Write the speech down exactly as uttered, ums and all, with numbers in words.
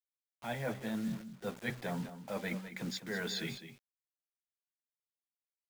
I have been the victim of a conspiracy.